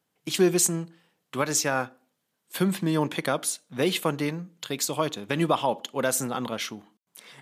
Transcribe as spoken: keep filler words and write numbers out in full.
Ich will wissen, du hattest ja fünf Millionen Pickups. Welche von denen trägst du heute? Wenn überhaupt. Oder ist es ein anderer Schuh?